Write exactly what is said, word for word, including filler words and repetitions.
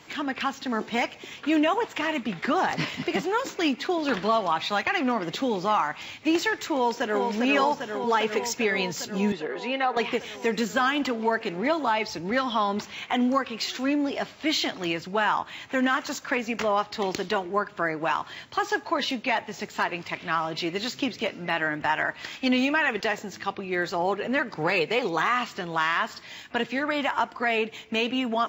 become a customer pick, you know it's got to be good. Because mostly tools are blow-offs. You're like, I don't even know where the tools are. These are tools that are tools real that are, life experience users. You know, like yes. the, they're designed to work in real lives and real homes and work extremely efficiently as well. They're not just crazy blow-off tools that don't work very well. Plus, of course, you get this exciting technology that just keeps getting better and better. You know, you might have a Dyson that's a couple years old, and they're great. They last and last. But if you're ready to upgrade, maybe you want